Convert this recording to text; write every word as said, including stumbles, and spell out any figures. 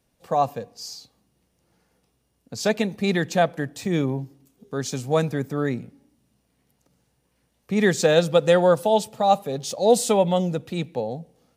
prophets. Second Peter chapter two, verses one through three. Peter says, "But there were false prophets also among the people,